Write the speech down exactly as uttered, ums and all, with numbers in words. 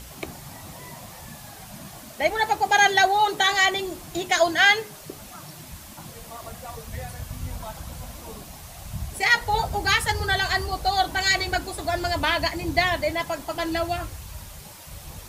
Dahil mo na pagpabaran lawon, tanga ning ikaunan. Siya po, ugasan mo na lang ang motor, tanga ning magkusugan mga baga ninda, dahil na pagpabanlawa.